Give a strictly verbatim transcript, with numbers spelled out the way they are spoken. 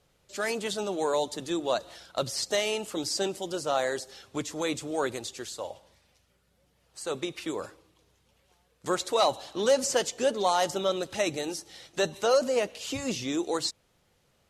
strangers in the world to do what? Abstain from sinful desires which wage war against your soul. So be pure. Verse twelve, live such good lives among the pagans that though they accuse you or